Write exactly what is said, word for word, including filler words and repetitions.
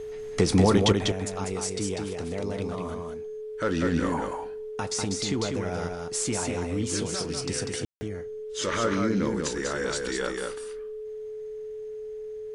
There's more to Japan's I S D F than they're letting on. How do you know? I've seen two other uh, C I A resources disappear. So how do you know it's the I S D F?